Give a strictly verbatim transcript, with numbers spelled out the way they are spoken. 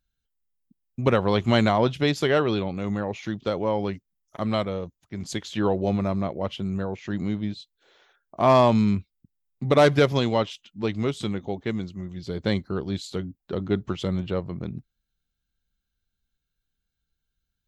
whatever, like my knowledge base, like I really don't know Meryl Streep that well. Like I'm not a fucking sixty year old woman. I'm not watching Meryl Streep movies. Um, but I've definitely watched like most of Nicole Kidman's movies, I think, or at least a, a good percentage of them. And